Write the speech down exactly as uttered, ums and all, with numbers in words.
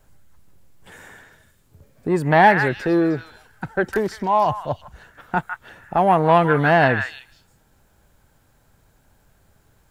These mags are too are too small. I want longer mags.